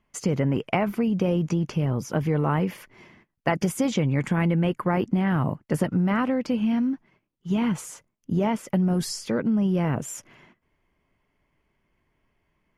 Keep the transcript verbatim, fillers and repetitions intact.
in the everyday details of your life, that decision you're trying to make right now, does it matter to him? Yes, yes, and most certainly yes.